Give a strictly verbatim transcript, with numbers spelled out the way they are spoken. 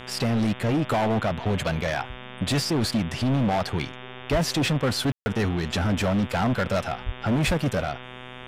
Stanley कई कावों का भोज बन गया, जिससे उसकी धीमी मौत हुई। गैस स्टेशन पर स्विच करते हुए जहां जॉनी काम करता था, हमेशा की तरह